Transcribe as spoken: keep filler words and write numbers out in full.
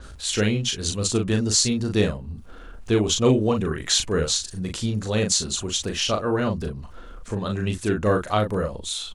Strange as must have been the scene to them, there was no wonder expressed in the keen glances which they shot around them from underneath their dark eyebrows.